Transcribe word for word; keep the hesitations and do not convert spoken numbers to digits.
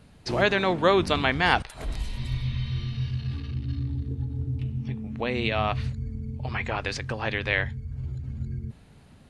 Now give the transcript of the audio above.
Why are there no roads on my map? Like, way off. Oh my god, there's a glider there.